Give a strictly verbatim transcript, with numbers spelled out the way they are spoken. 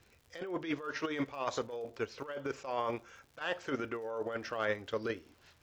and it would be virtually impossible to thread the thong back through the door when trying to leave.